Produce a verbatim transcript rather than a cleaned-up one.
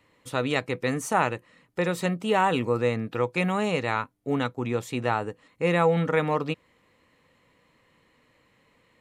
sabía qué pensar, pero sentía algo dentro, que no era una curiosidad, era un remordimiento.